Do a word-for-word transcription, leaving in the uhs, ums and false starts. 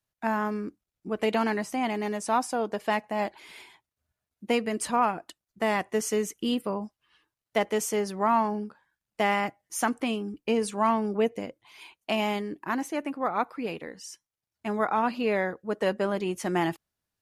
um, what they don't understand. And then it's also the fact that they've been taught that this is evil, that this is wrong, that something is wrong with it. And honestly, I think we're all creators, and we're all here with the ability to manifest.